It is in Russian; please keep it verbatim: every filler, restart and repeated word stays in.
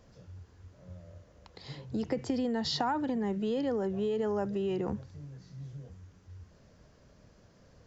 екатерина шаврина верила верила верю